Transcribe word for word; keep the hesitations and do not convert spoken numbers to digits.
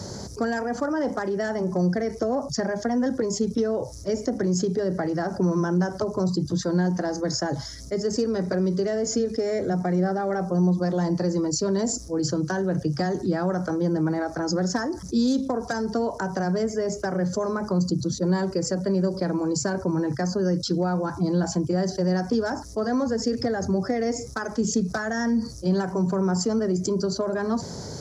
Con la reforma de paridad en concreto, se refrenda el principio, este principio de paridad como mandato constitucional transversal. Es decir, me permitiría decir que la paridad ahora podemos verla en tres dimensiones, horizontal, vertical y ahora también de manera transversal. Y por tanto, a través de esta reforma constitucional que se ha tenido que armonizar, como en el caso de Chihuahua, en las entidades federativas, podemos decir que las mujeres participarán en la conformación de distintos órganos